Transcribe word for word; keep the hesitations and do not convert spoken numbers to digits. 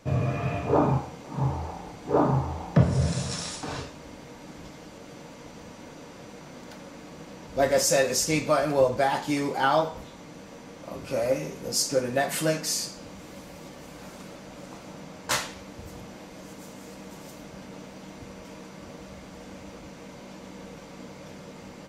Like I said, escape button will back you out. Okay, let's go to Netflix.